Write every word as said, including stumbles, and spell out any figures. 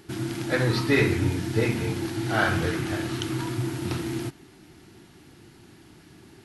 And still he is taking and very thankful.